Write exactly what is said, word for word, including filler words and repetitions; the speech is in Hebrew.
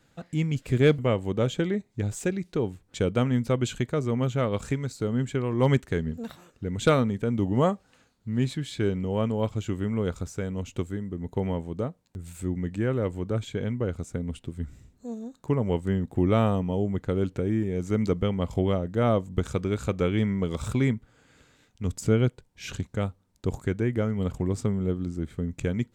אם יקרה בעבודה שלי, יעשה לי טוב. כשאדם נמצא בשחיקה, זה אומר שהערכים מסוימים שלו לא מתקיימים. נכון. למשל, אני אתן דוגמה, מישהו שנורא נורא חשובים לו יחסי אנוש טובים במקום העבודה, והוא מגיע לעבודה שאין בה יחסי אנוש טובים. כולם רבים עם כולם, ההוא מקלל תאי, זה מדבר מאחורי הגב, בחדרי חדרים מרחלים. נוצרת שחיקה תוך כדי, גם אם אנחנו לא שמים לב לזה לפעמים, כי אני